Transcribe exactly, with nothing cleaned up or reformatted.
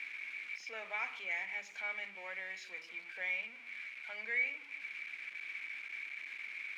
Slovakia has common borders with Ukraine, Hungary,